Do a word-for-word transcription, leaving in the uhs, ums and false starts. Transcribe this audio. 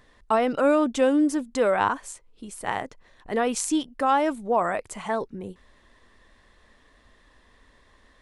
"I am Earl Jones of Duras," he said, "and I seek Guy of Warwick to help me."